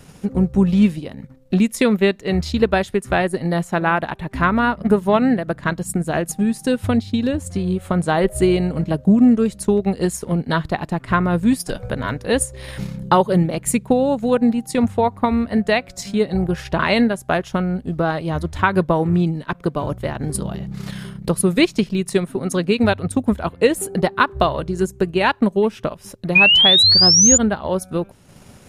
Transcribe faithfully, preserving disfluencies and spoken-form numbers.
und Bolivien. Lithium wird in Chile beispielsweise in der Salar de Atacama gewonnen, der bekanntesten Salzwüste von Chiles, die von Salzseen und Lagunen durchzogen ist und nach der Atacama-Wüste benannt ist. Auch in Mexiko wurden Lithiumvorkommen entdeckt, hier in Gestein, das bald schon über ja, so Tagebauminen abgebaut werden soll. Doch so wichtig Lithium für unsere Gegenwart und Zukunft auch ist, der Abbau dieses begehrten Rohstoffs, der hat teils gravierende Auswirkungen